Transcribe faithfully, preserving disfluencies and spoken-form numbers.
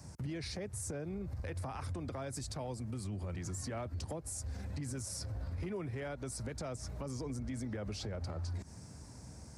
Wir schätzen etwa achtunddreißigtausend Besucher dieses Jahr, trotz dieses Hin und Her des Wetters, was es uns in diesem Jahr beschert hat.